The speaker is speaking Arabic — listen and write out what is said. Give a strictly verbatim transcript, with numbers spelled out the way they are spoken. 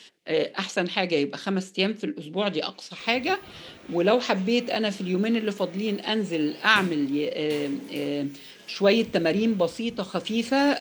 آآ أحسن حاجة يبقى خمس أيام في الأسبوع دي أقصى حاجة، ولو حبيت أنا في اليومين اللي فاضلين أنزل أعمل ي آمم، آآ شوية تمارين بسيطة خفيفة